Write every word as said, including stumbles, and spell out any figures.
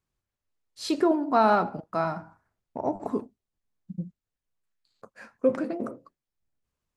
식용과 뭔가, 어, 그, 그렇게 생각,